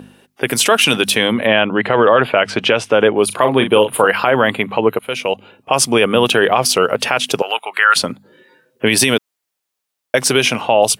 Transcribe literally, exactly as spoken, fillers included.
The construction of the tomb and recovered artifacts suggest that it was probably built for a high-ranking public official, possibly a military officer attached to the local garrison. The museum exhibition hall